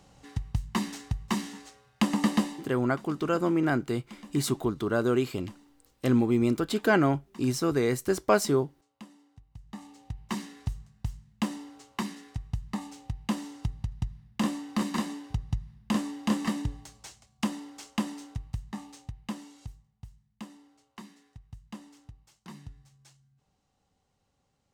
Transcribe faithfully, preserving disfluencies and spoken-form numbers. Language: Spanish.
Entre una cultura dominante y su cultura de origen. El movimiento chicano hizo de este espacio